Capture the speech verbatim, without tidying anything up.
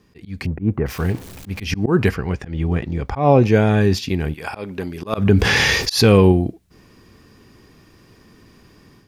that you can be different because you were different with him. You went and you apologized, you know, you hugged him, you loved him. So